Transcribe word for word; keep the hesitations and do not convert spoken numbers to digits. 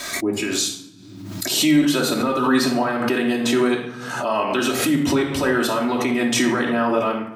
which is huge. That's another reason why I'm getting into it. Um, there's a few play- players I'm looking into right now that I'm